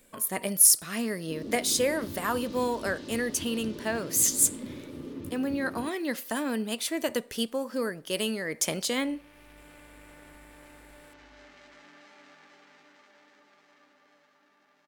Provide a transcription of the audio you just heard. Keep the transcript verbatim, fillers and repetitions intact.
that inspire you, that share valuable or entertaining posts. And when you're on your phone, make sure that the people who are getting your attention